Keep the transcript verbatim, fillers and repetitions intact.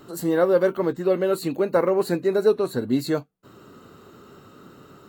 señalado de haber cometido al menos cincuenta robos en tiendas de autoservicio.